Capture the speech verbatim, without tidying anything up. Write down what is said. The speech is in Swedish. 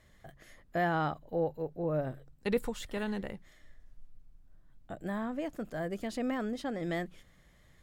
Uh, och, och, och, är det forskaren i dig? Uh, nej, jag vet inte. Det kanske är människan i mig.